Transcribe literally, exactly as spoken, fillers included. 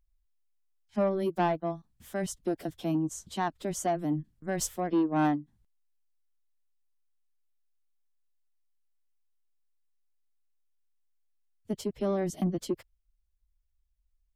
Holy Bible, First Book of Kings, chapter seven, verse forty-one. The two pillars and the two